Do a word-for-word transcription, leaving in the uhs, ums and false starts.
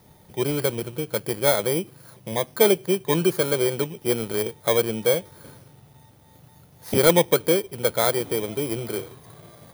குருவிடமிருந்து கற்றீர்கள், அதை மக்களுக்கு கொண்டு செல்ல வேண்டும் என்று அவர் இந்த சிரமப்பட்டு இந்த காரியத்தை வந்து இன்று